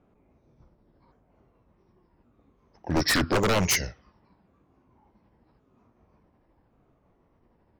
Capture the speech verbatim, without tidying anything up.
Включи погромче.